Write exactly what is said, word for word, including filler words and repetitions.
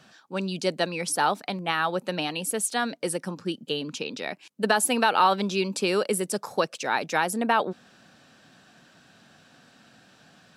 when you did them yourself, and now with the Mani system is a complete game changer. The best thing about Olive and June too is it's a quick dry. It dries in about